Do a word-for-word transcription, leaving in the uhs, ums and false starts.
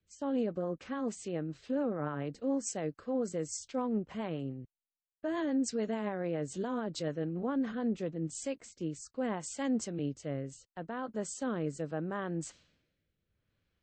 Soluble calcium fluoride also causes strong pain. Burns with areas larger than one hundred sixty square centimeters, about the size of a man's